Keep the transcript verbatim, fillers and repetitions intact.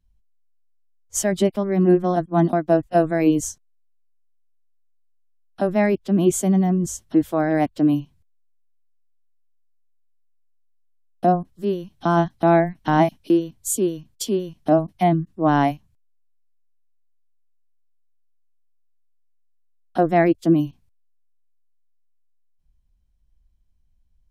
Surgical removal of one or both ovaries. Ovarectomy synonyms: oophorectomy. O V A R I E C T O M Y. Ovarectomy.